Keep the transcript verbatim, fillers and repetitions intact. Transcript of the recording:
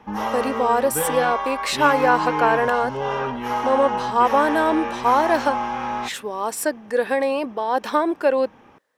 परिवारस्य अपेक्षायाः कारणात् मम भावानां भारः श्वासग्रहणे बाधां करोति।